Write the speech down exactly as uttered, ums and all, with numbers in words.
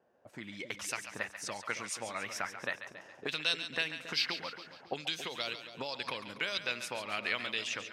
fyller i exakt rätt saker som svarar exakt rätt. Utan den, den förstår. Om du frågar vad är korv med bröd, den svarar ja men det är kött